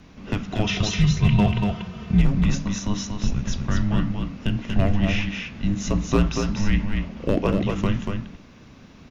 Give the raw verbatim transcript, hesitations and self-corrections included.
have cautiously developed new businesses to experiment and flourish in sometimes great or undefined